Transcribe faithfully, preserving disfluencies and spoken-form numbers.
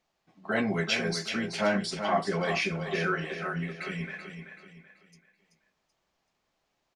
Greenwich has three times the population of Derry in our U K.